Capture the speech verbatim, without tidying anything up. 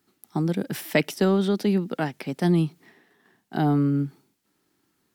andere effecten zo te gebruiken. Ik weet dat niet. Um,